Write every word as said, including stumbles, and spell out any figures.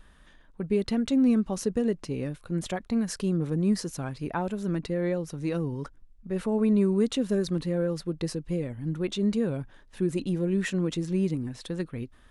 would be attempting the impossibility of constructing a scheme of a new society out of the materials of the old, before we knew which of those materials would disappear and which endure through the evolution which is leading us to the great